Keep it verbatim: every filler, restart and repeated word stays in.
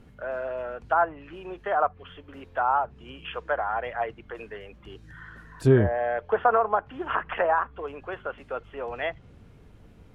eh, dà il limite alla possibilità di scioperare ai dipendenti. Sì. Eh, questa normativa ha creato in questa situazione